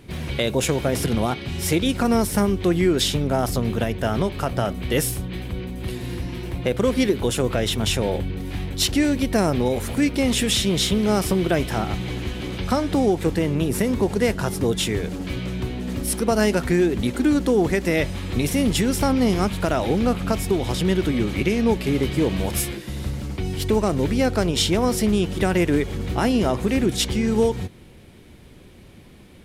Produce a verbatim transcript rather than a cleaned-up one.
えー、ご紹介するのはセリカナさんというシンガーソングライターの方です。えー、プロフィールご紹介しましょう。地球ギターの福井県出身シンガーソングライター、関東を拠点に全国で活動中。筑波大学リクルートを経てにせんじゅうさんねん秋から音楽活動を始めるという異例の経歴を持つ。人が伸びやかに幸せに生きられる愛あふれる地球を